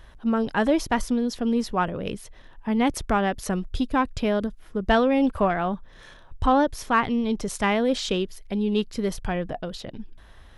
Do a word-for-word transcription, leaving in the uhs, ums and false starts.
Among other specimens from these waterways, our nets brought up some peacock-tailed Flabellarine coral, polyps flattened into stylish shapes and unique to this part of the ocean.